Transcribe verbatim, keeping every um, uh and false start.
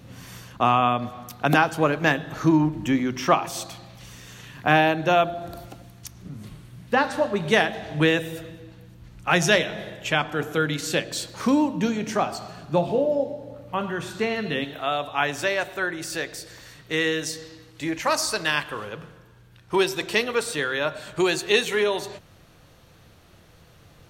Um, and that's what it meant. Who do you trust? And uh, that's what we get with Isaiah chapter thirty-six. Who do you trust? The whole understanding of Isaiah thirty-six is, do you trust Sennacherib, who is the king of Assyria, who is Israel's